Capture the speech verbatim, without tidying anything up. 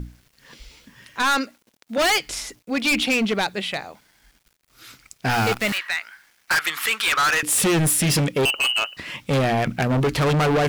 Um, what would you change about the show, uh, if anything? I've been thinking about it since season eight, and I remember telling my wife